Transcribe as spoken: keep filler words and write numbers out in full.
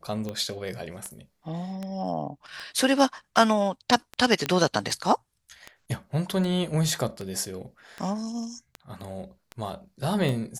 感動した覚えがありますね。ああ。それは、あの、た、食べてどうだったんですか？いや、本当に美味しかったですよ。ああ、あの、まあ、ラーメン好